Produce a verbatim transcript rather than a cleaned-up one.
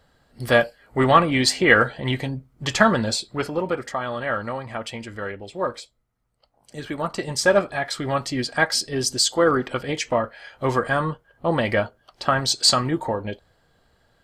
that we want to use here, and you can determine this with a little bit of trial and error, knowing how change of variables works, is we want to, instead of x, we want to use x is the square root of h bar over m omega times some new coordinate.